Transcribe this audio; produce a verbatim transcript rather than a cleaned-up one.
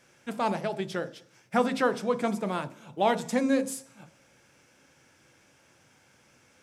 To find a healthy church. Healthy church, what comes to mind? Large attendance,